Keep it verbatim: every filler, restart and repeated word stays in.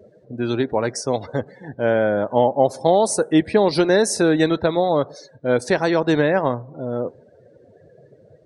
Désolé pour l'accent, euh, en, en France. Et puis en jeunesse, il y a notamment euh, Ferrailleurs des mers. Euh,